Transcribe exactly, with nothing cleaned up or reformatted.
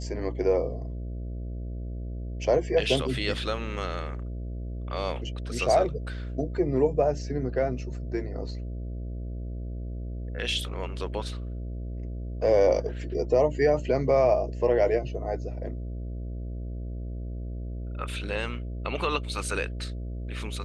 السينما كده. مش عارف في افلام قشطة ايه في جديد. افلام اه آه، مش كنت لسه مش عارف. اسألك. ممكن نروح بقى السينما كده نشوف الدنيا اصلا. قشطة نبقى نظبطها. آه في... تعرف ايه افلام بقى اتفرج عليها عشان قاعد زهقان؟ افلام أنا ممكن اقول لك مسلسلات. ليه في